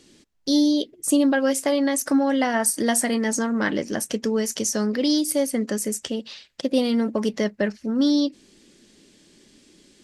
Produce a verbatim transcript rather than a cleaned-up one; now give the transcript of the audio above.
Y sin embargo, esta arena es como las, las arenas normales, las que tú ves que son grises, entonces que, que tienen un poquito de perfumito